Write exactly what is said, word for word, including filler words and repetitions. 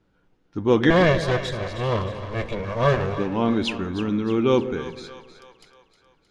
The Bulgaria section is known for making the Arda the longest river in the Rhodopes.